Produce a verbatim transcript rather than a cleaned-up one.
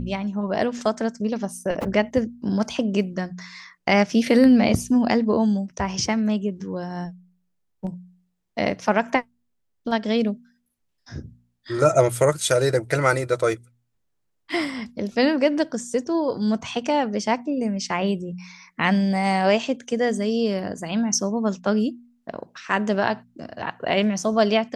يعني هو بقاله فترة طويلة بس بجد مضحك جدا. آه في فيلم اسمه قلب أمه بتاع هشام ماجد و آه، اتفرجت على لك غيره. لا، ما اتفرجتش عليه. ده بيتكلم عن ايه ده؟ طيب. الفيلم بجد قصته مضحكة بشكل مش عادي. عن آه، واحد كده زي زعيم عصابة بلطجي، أو حد بقى، زعيم عصابة ليه